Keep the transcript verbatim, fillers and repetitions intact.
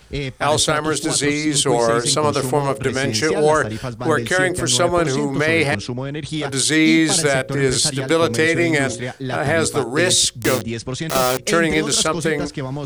Alzheimer's disease or some other form of dementia, or who are caring for someone who may have a disease that is debilitating and uh, has the risk of uh, turning into something